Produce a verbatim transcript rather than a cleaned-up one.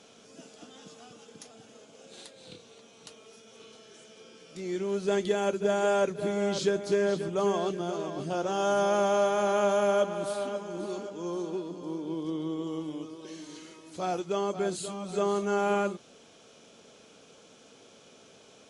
دیروز اگر در پیش طفلانم حرم سوخت، فردا به سوزانن